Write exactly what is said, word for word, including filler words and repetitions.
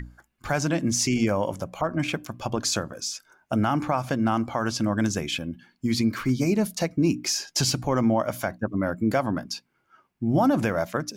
President and C E O of the Partnership for Public Service, a nonprofit, nonpartisan organization using creative techniques to support a more effective American government. One of their efforts